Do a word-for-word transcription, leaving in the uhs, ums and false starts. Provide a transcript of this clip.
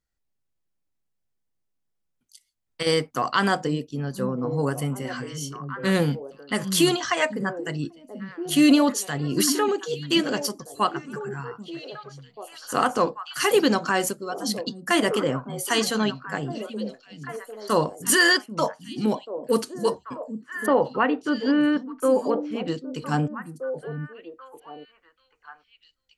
えっと、アナと雪の女王の方が全然激しい。うん。なんか急に速くなったり、急に落ちたり、後ろ向きっていうのがちょっと怖かったから。そう、あと、カリブの海賊は確かいっかいだけだよね。最初のいっかい。そう、ずーっと、もう、お、お、そう、割とずーっと落ちるって感じ。